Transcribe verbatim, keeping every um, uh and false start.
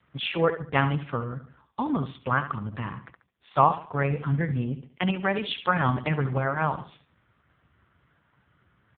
short, downy fur, almost black on the back, soft gray underneath, and a reddish brown everywhere else.